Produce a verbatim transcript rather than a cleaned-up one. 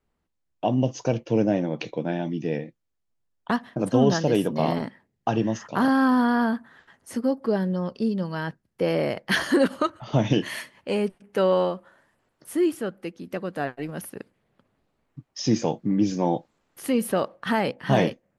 あんま疲れ取れないのが結構悩みで、あ、なんかどうしたらいいそうなんですとかね。ありますか？ああ、すごくあの、いいのがあって、あの、はい。えーっと、水素って聞いたことあります？水素、水の。水素。はい、はい。はい。